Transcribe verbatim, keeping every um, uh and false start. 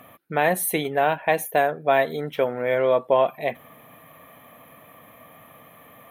من سینا هستم و این جمله را با